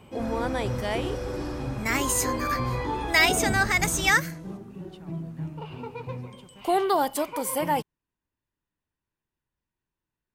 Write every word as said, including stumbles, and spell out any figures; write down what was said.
思わないかい？内緒の内緒の話よ。今度はちょっと背が